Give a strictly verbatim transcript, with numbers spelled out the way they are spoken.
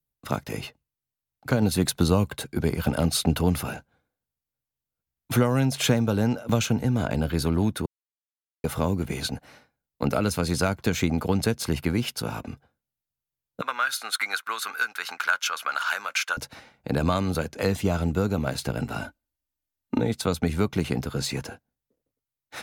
fragte ich, keineswegs besorgt über ihren ernsten Tonfall. Florence Chamberlain war schon immer eine resolute Frau gewesen, und alles, was sie sagte, schien grundsätzlich Gewicht zu haben. Aber meistens ging es bloß um irgendwelchen Klatsch aus meiner Heimatstadt, in der Mom seit elf Jahren Bürgermeisterin war. Nichts, was mich wirklich interessierte.